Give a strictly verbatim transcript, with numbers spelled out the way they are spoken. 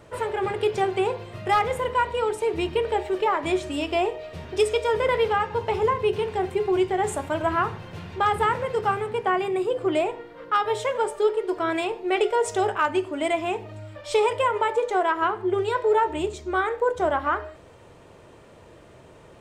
संक्रमण के चलते राज्य सरकार की ओर से वीकेंड कर्फ्यू के आदेश दिए गए, जिसके चलते रविवार को पहला वीकेंड कर्फ्यू पूरी तरह सफल रहा। बाजार में दुकानों के ताले नहीं खुले, आवश्यक वस्तुओं की दुकानें, मेडिकल स्टोर आदि खुले रहे। शहर के अंबाजी चौराहा, लुनियापुरा ब्रिज, मानपुर चौराहा,